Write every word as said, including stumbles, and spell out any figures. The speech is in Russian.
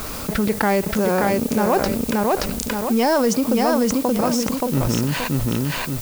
привлекает, привлекает народ, народ, народ, у меня возникла, у меня возникла два вопроса. Uh-huh, uh-huh, uh-huh.